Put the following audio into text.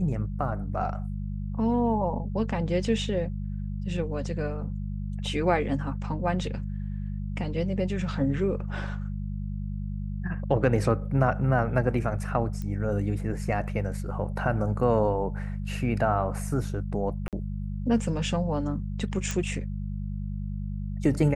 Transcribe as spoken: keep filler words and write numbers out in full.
一年半吧。哦，我感觉就是就是我这个局外人哈，旁观者，感觉那边就是很热。我跟你说，那那那个地方超级热的，尤其是夏天的时候，它能够去到四十多度，那怎么生活呢？就不出去。就尽